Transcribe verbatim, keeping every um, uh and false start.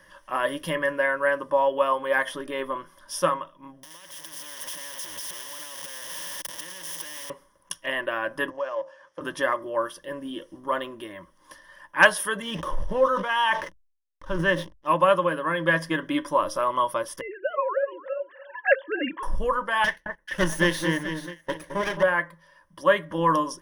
Uh, he came in there and ran the ball well, and we actually gave him some chances. So he went out there, did his thing, and uh, did well for the Jaguars in the running game. As for the quarterback position, oh, by the way, the running backs get a B plus. I don't know if I stated that already. As for the quarterback position, the quarterback, Blake Bortles